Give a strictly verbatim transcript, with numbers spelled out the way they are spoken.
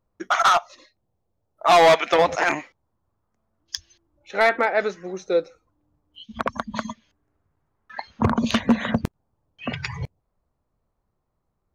Aua, bedauert. Schreib mal, Abyss boostet.